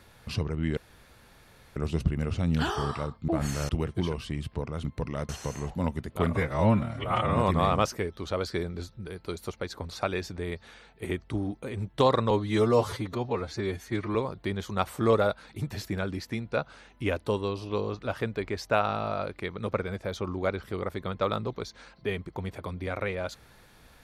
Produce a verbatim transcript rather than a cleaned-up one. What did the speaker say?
sobrevive los dos primeros años por la banda, tuberculosis, por las, por las, por los, bueno, que te claro, cuente Gaona. Claro, no, no, tiene... no, además que tú sabes que en de, de todos estos países cuando sales de eh, tu entorno biológico, por así decirlo, tienes una flora intestinal distinta y a todos los, la gente que está, que no pertenece a esos lugares geográficamente hablando, pues de, comienza con diarreas,